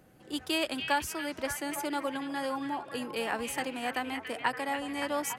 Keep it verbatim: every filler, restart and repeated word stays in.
y que en caso de presencia de una columna de humo eh, avisar inmediatamente a Carabineros